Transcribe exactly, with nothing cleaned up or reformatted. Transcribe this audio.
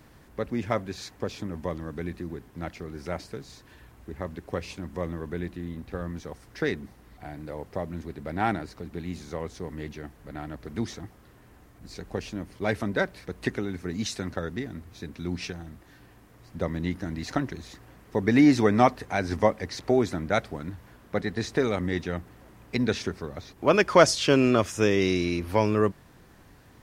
But we have this question of vulnerability with natural disasters. We have the question of vulnerability in terms of trade and our problems with the bananas, because Belize is also a major banana producer. It's a question of life and death, particularly for the Eastern Caribbean, Saint Lucia and Dominica and these countries. For Belize, we're not as vo- exposed on that one, but it is still a major industry for us. When the question of the vulnerability